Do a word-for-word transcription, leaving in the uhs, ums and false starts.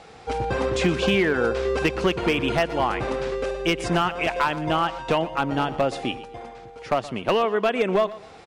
to hear the clickbaity headline. It's not, I'm not, don't, I'm not BuzzFeed. Trust me. Hello, everybody, and welcome.